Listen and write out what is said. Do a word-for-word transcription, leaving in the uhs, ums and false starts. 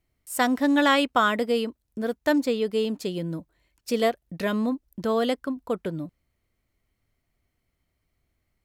സംഘങ്ങളായി പാടുകയും നൃത്തം ചെയ്യുകയും ചെയ്യുന്നു, ചിലർ ഡ്രമ്മും ധോലക്കും കൊട്ടുന്നു.